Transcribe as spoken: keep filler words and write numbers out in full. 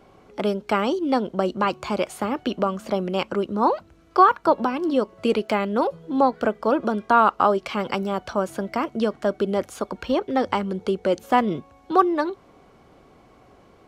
Rừng cái nâng bày bạch thay rẽ xá bị bong sài mẹ rụi móng. Cót có bán dược tirica nút một protocol bần to oi khang anh nhà thò sân cát dược tờ pinnet sọc phép nơi ai mình tì bệt sân. Môn nắng